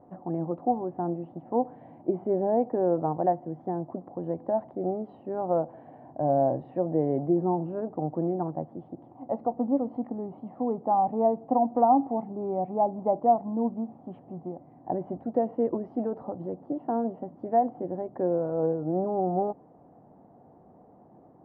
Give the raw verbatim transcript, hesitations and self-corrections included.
On les retrouve au sein du FIFO. Et c'est vrai que ben voilà, c'est aussi un coup de projecteur qui est mis sur, euh, sur des, des enjeux qu'on connaît dans le Pacifique. Est-ce qu'on peut dire aussi que le FIFO est un réel tremplin pour les réalisateurs novices, si je puis dire? Ah ben c'est tout à fait aussi l'autre objectif hein, du festival. C'est vrai que euh, nous, on monte